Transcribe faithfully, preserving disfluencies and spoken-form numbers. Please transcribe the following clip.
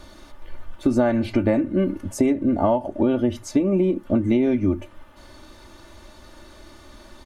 Zu seinen Studenten zählten auch Ulrich Zwingli und Leo Jud.